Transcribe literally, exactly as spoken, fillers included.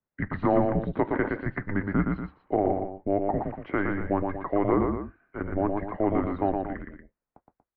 Example stochastic methods are Markov chain Monte Carlo and Monte Carlo sampling.